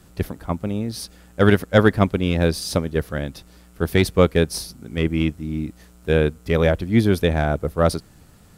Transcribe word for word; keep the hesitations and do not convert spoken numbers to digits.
different companies. Every diff every company has something different. For Facebook, it's maybe the the daily active users they have, but for us, it's